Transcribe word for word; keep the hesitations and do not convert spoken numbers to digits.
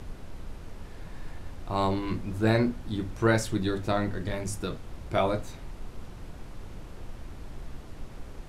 Um, then you press with your tongue against the palate.